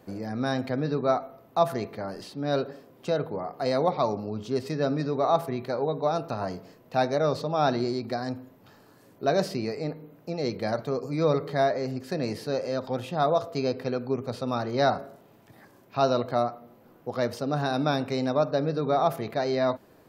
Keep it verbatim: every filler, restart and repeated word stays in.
iyo ammaanka midowga Afrika Ismail Cherkwa ayaa waxa uu muujiyay sida midowga Afrika uga go'an tahay taageerada Soomaaliya iyo gacan laga siiyo in in ay gaarto yoolka ee higsanaysa ee qorshaha waqtiga kala guurka Soomaaliya hadalka u qaybsamaha ammaanka ee nabadda midowga Afrika ayaa